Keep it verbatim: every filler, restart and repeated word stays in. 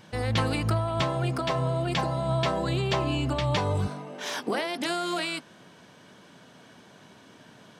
Where do we go, we go, we go, we go? Where do we